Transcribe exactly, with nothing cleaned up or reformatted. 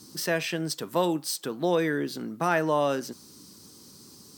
sessions, to votes, to lawyers and bylaws.